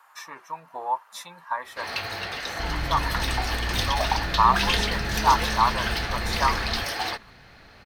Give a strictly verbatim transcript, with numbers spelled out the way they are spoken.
是中国青海省西藏自治区中达呼县下辖的一个乡。